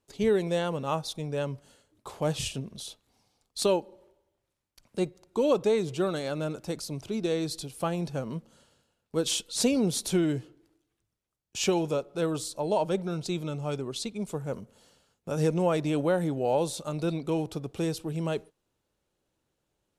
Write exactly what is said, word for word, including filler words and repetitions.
hearing them and asking them questions. So they go a day's journey, and then it takes them three days to find him, which seems to show that there was a lot of ignorance even in how they were seeking for him, that they had no idea where he was and didn't go to the place where he might